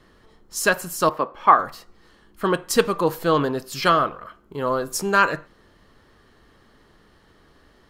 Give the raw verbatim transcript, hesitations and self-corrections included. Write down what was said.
sets itself apart from a typical film in its genre. You know, it's not a